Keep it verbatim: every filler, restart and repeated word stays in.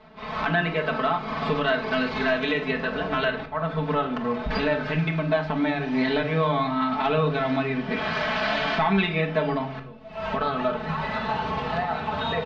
அண்ணனுக்கு ஏற்ற படம் சூப்பராக இருக்குது, நல்லா வில்லேஜ் ஏற்றப்பல நல்லா இருக்குது. படம் சூப்பராக இருக்குது ப்ரோ, எல்லோரும் சென்டிமெண்ட்டாக செம்மையாக இருக்குது, எல்லாரையும் அளவுக்கிற மாதிரி இருக்குது. ஃபேமிலிக்கு ஏற்ற படம், படம் நல்லா இருக்குது.